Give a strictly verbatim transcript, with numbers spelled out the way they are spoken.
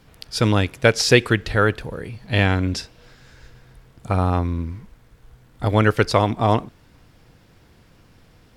So I'm like, that's sacred territory. And um, I wonder if it's all, all